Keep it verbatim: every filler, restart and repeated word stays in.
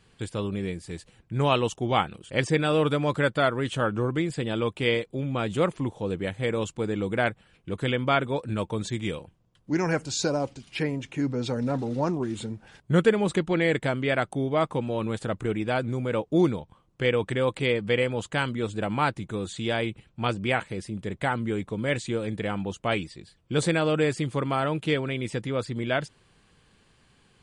estadounidenses, no a los cubanos. El senador demócrata Richard Durbin señaló que un mayor flujo de viajeros puede lograr lo que el embargo no consiguió. No tenemos que poner cambiar a Cuba como nuestra prioridad número uno, pero creo que veremos cambios dramáticos si hay más viajes, intercambio y comercio entre ambos países. Los senadores informaron que una iniciativa similar